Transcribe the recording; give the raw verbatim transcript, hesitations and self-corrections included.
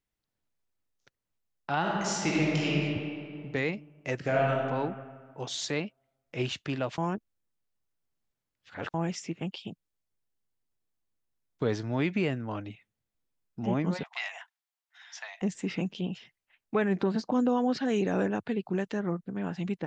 A. Stephen King. B. Edgar Allan Poe. O C. H P Lovecraft. ¿Algo de Stephen King? Pues muy bien, Moni. Ay, Muy, ¿cómo muy se bien. Sí. llama? Stephen King. Bueno, entonces, ¿cuándo vamos a ir a ver la película de terror que me vas a invitar?